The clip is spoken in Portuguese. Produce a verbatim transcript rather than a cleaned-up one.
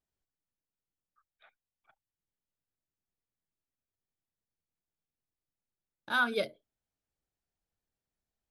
Ah, e é-